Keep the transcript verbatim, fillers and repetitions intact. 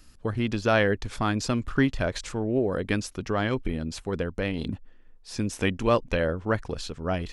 for he desired to find some pretext for war against the Dryopians for their bane, since they dwelt there reckless of right.